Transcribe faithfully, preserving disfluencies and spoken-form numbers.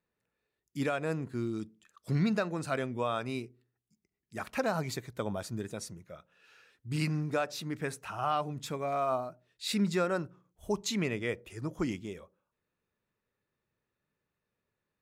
이라는 그 국민당군 사령관이 약탈을 하기 시작했다고 말씀드렸지 않습니까? 민가 침입해서 다 훔쳐가 심지어는 호찌민에게 대놓고 얘기해요.